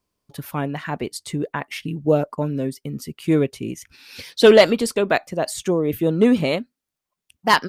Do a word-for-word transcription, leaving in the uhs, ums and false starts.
to find the habits to actually work on those insecurities. So let me just go back to that story. If you're new here, that